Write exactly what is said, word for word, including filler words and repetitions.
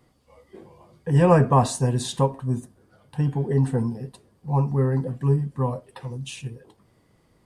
A yellow bus that is stopped with people entering it, one wearing a blue bright colored shirt.